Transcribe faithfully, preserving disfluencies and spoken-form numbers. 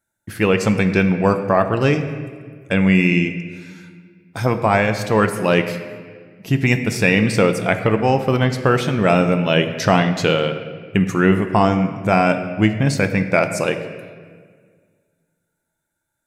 we feel like something didn't work properly, and we have a bias towards like keeping it the same so it's equitable for the next person rather than like trying to improve upon that weakness. I think that's like